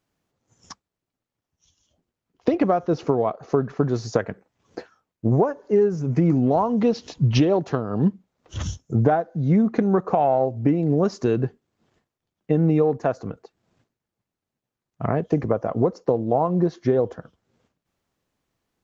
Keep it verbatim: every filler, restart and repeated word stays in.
Think about this for what for for just a second. What is the longest jail term that you can recall being listed in the Old Testament? All right, think about that. What's the longest jail term?